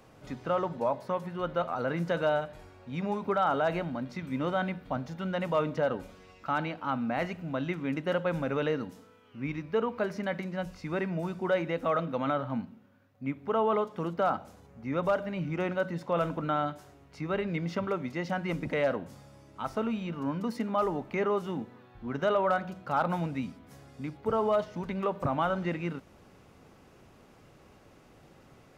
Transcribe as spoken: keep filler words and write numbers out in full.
చిత్రాలు box office వద్ద అలరించగా ఈ మూవీ కూడా అలాగే మంచి వినోదాన్ని పంచుతుందని భావించారు. కానీ ఆ మ్యాజిక్ మళ్ళీ వెండితెరపై మరవలేదు. వీరిద్దరూ కలిసి నటించిన చివరి మూవీ కూడా ఇదే కావడం గమనార్హం. నిప్పురవ్వలో తొలుత దివ్యభారతిని హీరోయిన్గా తీసుకోవాలనుకున్న చివరి నిమిషంలో విజయశాంతి ఎంపికయ్యారు. అసలు ఈ రెండు సినిమాలు ఒకే రోజు విడుదలవ్వడానికి కారణం ఉంది. నిప్పురవ్వ షూటింగ్లో ప్రమాదం జరిగి